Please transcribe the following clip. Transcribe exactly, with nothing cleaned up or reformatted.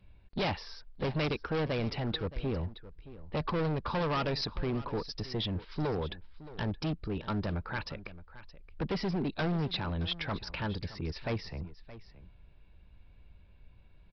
Yes, they've made it clear they intend to appeal. They're calling the Colorado Supreme Court's decision flawed and deeply undemocratic. But this isn't the only challenge Trump's candidacy is facing.